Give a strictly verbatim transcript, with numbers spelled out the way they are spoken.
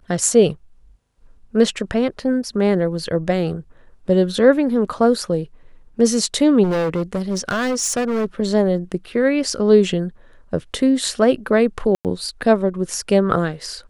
I see. Mister Panton's manner was urbane, but observing him closely, Missus Toomey noted that his eyes suddenly presented the curious illusion of two slate-gray pools covered with skim ice.